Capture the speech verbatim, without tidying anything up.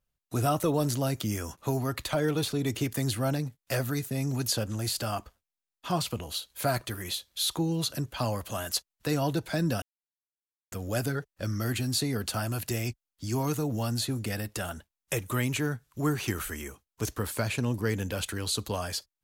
Without the ones like you, who work tirelessly to keep things running, everything would suddenly stop. Hospitals, factories, schools, and power plants, they all depend on it. The weather, emergency, or time of day, you're the ones who get it done. At Grainger, we're here for you with professional-grade industrial supplies.